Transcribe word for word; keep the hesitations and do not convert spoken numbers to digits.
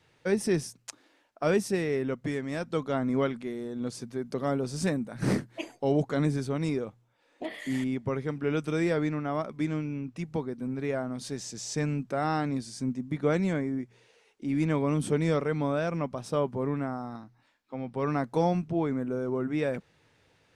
A veces, a veces los pibes de mi edad tocan igual que en los, tocaban en los sesenta, o buscan ese sonido. Y por ejemplo, el otro día vino, una, vino un tipo que tendría, no sé, sesenta años, sesenta y pico años, y, y vino con un sonido re moderno pasado por una, como por una compu, y me lo devolvía después.